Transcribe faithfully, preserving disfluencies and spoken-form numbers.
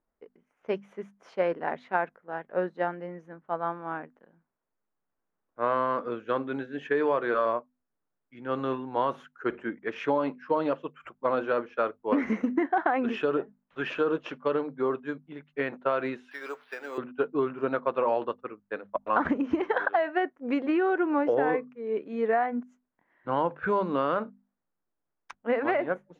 E seksist şeyler, şarkılar. Özcan Deniz'in falan vardı. Ha, Özcan Deniz'in şey var ya. İnanılmaz kötü. Ya şu an şu an yapsa tutuklanacağı bir şarkı var. Dışarı Hangisi? dışarı çıkarım gördüğüm ilk entariyi sıyırıp seni öldüre- öldürene kadar aldatırım seni falan. Ay, Böyle. evet biliyorum o O şarkıyı. İğrenç. ne yapıyorsun lan? Evet. Manyak mısın